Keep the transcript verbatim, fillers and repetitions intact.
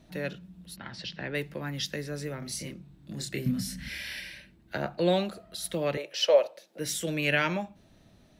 jer zna se šta je vejpovanje, šta izaziva, mislim, uzbiljimo se. Uh, long story short, da sumiramo,